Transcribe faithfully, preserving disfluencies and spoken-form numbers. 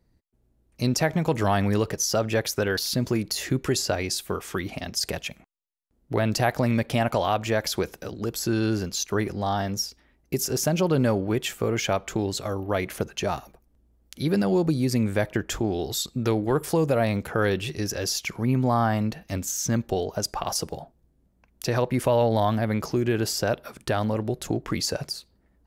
In technical drawing, we look at subjects that are simply too precise for freehand sketching. When tackling mechanical objects with ellipses and straight lines, it's essential to know which Photoshop tools are right for the job. Even though we'll be using vector tools, the workflow that I encourage is as streamlined and simple as possible. To help you follow along, I've included a set of downloadable tool presets,